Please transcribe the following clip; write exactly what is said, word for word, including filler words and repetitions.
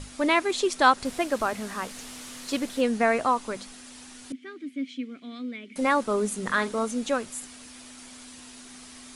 Whenever she stopped to think about her height, she became very awkward. It felt as if she were all legs and elbows and ankles and joints.